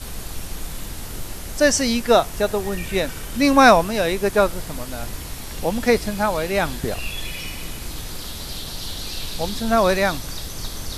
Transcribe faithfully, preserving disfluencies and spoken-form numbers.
这是一个叫做问卷。另外，我们有一个叫做什么呢？我们可以称它为量表。我们称它为量表。